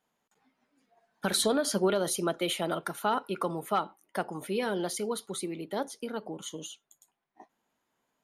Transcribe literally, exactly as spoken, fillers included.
Persona segura de si mateixa en el que fa i com ho fa, que confia en les seues possibilitats i recursos.